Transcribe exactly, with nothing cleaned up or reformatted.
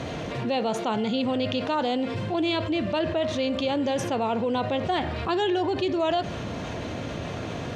व्यवस्था नहीं होने के कारण उन्हें अपने बल पर ट्रेन के अंदर सवार होना पड़ता है। अगर लोगों के द्वारा